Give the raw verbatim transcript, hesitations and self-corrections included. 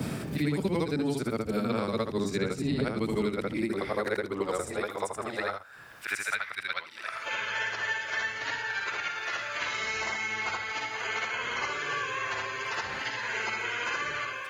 في الكتب بدنا نوصف أنها غرض سياسي بتقول التدقيق والحركات باللغة الصينية الفلسطينية في السنة الدولية.